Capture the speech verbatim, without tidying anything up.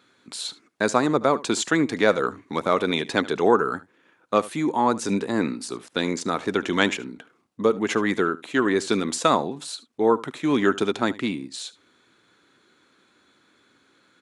as I am about to string together, without any attempted order, a few odds and ends of things not hitherto mentioned, but which are either curious in themselves or peculiar to the typees.